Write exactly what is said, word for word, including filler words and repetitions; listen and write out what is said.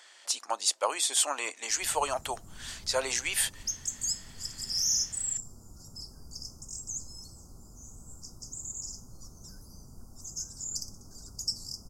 pratiquement disparu, ce sont les, les juifs orientaux. C'est-à-dire les juifs